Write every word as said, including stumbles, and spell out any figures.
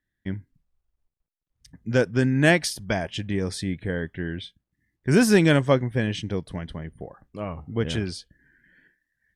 that the next batch of D L C characters, because this isn't gonna fucking finish until twenty twenty-four. Oh, which yeah. is